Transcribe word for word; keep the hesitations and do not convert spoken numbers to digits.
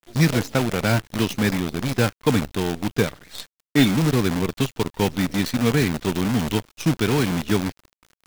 ni restaurará los medios de vida, comentó Guterres. El número de muertos por COVID diecinueve en todo el mundo superó el millón